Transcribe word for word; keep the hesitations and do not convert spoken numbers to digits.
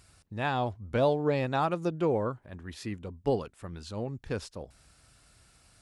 Now, Bell ran out of the door and received a bullet from his own pistol.